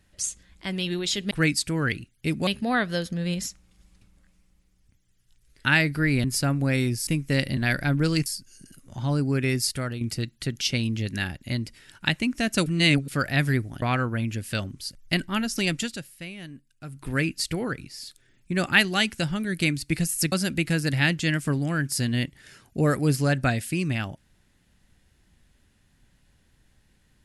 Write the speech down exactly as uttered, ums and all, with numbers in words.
And maybe we should make great story. It was make more of those movies. I agree. In some ways, I think that, and I, I really, Hollywood is starting to, to change in that. And I think that's a win for everyone, broader range of films. And honestly, I'm just a fan of great stories. You know, I like The Hunger Games because it wasn't because it had Jennifer Lawrence in it or it was led by a female.